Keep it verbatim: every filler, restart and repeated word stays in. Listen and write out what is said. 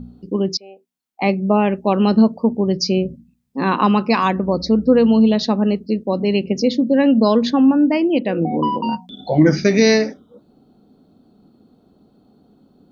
করেছে, একবার কর্মাধ্যক্ষ করেছে, আমাকে আট বছর ধরে মহিলা সভানেত্রীর পদে রেখেছে, সুতরাং দল সম্মান দেয়নি এটা আমি বলবো না। কংগ্রেস থেকে